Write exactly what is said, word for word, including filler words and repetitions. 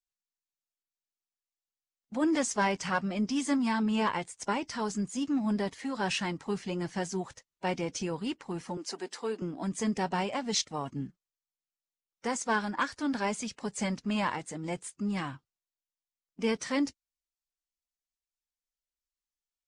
Bundesweit haben in diesem Jahr mehr als zweitausendsiebenhundert Führerscheinprüflinge versucht, bei der Theorieprüfung zu betrügen und sind dabei erwischt worden. Das waren achtunddreißig Prozent mehr als im letzten Jahr. Der Trend